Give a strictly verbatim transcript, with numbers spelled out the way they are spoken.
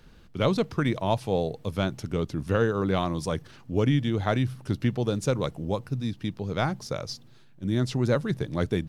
But that was a pretty awful event to go through very early on. It was like, what do you do? How do you, because people then said, like, what could these people have accessed? And the answer was everything. Like they